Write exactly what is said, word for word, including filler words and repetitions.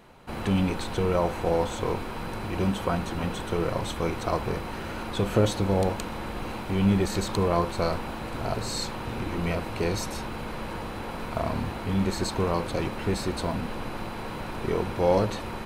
doing a tutorial for, so you don't find too many tutorials for it out there. So first of all, you need a Cisco router, as you may have guessed. Um, you need a Cisco router. You place it on your board,